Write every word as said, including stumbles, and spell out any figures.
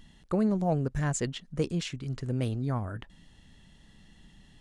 Going along the passage, they issued into the main yard.